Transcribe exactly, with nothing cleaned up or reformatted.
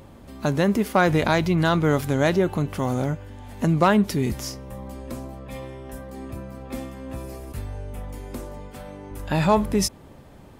Identify the I D number of the radio controller and bind to it. I hope this